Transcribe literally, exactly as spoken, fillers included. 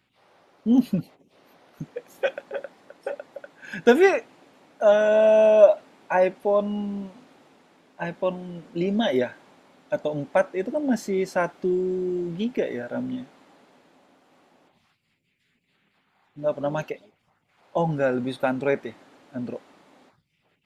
Tapi eh, iPhone iPhone lima ya atau empat itu kan masih satu giga ya RAM-nya. Nggak pernah pakai. Oh, nggak lebih suka Android ya? Android.